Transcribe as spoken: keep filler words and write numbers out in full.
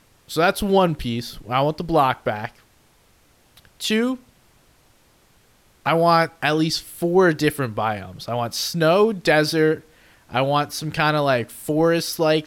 So that's one piece. I want the block back. Two, I want at least four different biomes. I want snow, desert. I want some kind of like forest-like